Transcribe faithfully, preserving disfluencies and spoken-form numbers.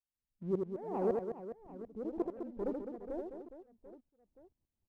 Thirukkural